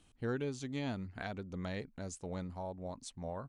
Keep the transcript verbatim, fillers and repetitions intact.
"Here it is again," added the mate, as the wind hauled once more.